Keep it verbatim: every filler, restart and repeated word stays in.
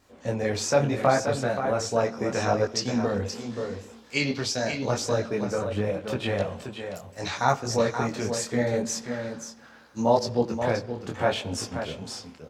and they're seventy-five percent less likely to have a teen birth, eighty percent less likely to go jail, to jail, to jail, and half as likely to experience multiple depre- depression symptoms.